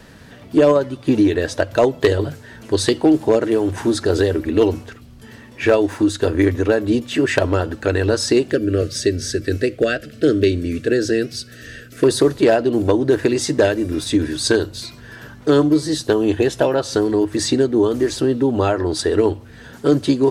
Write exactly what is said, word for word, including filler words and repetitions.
E ao adquirir esta cautela, você concorre a um Fusca zero quilômetro. Já o Fusca Verde Radicchio, chamado Canela Seca, mil novecentos e setenta e quatro, também mil e trezentos, foi sorteado no baú da felicidade do Silvio Santos. Ambos estão em restauração na oficina do Anderson e do Marlon Seron, antigo